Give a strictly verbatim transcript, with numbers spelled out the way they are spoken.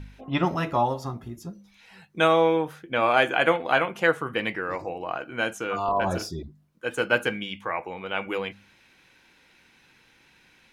You don't like olives on pizza? No, no, I, I don't. I don't care for vinegar a whole lot, and that's a. Oh, that's I a, see. That's a that's a me problem, and I'm willing.